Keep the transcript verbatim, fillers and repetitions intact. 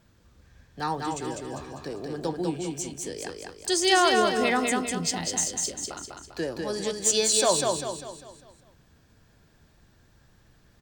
然后我就觉得哇，对，我们都不允许自己这样，就是要有可以让自己静下来的时间吧，对，或者就接受你